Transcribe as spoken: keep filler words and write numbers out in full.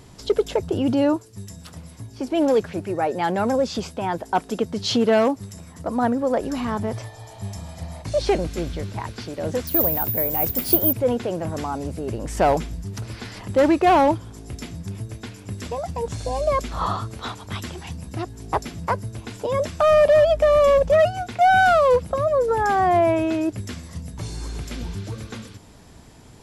stupid trick that you do. She's being really creepy right now. Normally she stands up to get the Cheeto, but Mommy will let you have it. You shouldn't feed your cat Cheetos. It's really not very nice, but she eats anything that her mommy's eating. So there we go. Come on, stand up. Oh, follow by, come on. Up, up, up. Stand. Oh, there you go. There you go. Follow by.